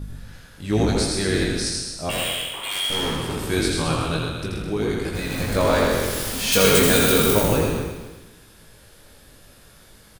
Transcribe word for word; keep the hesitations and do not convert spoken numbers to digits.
your experience of for the first time and it didn't work, and then a guy showed you how to do it properly?